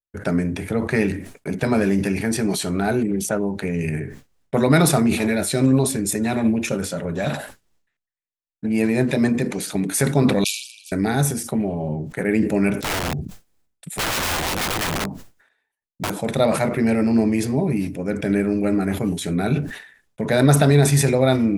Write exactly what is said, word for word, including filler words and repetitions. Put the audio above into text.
Exactamente. Creo que el, el tema de la inteligencia emocional es algo que, por lo menos a mi generación, nos enseñaron mucho a desarrollar. Y evidentemente, pues como que ser controlado por los demás es como querer imponer tu, tu forma, ¿no? Mejor trabajar primero en uno mismo y poder tener un buen manejo emocional, porque además también así se logran